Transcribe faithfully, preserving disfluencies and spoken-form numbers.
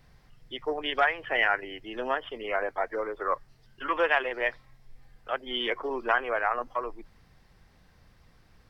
ဒီကုမ္ပဏီပိုင်းဆိုင်ရာတွေဒီလုပ်ငန်းရှင်တွေကလည်းဗာပြောလဲဆိုတော့ဒီလိုဘက်ကလည်းပဲတော့ဒီအခုလမ်းတွေပါအားလုံးဖောက်လို့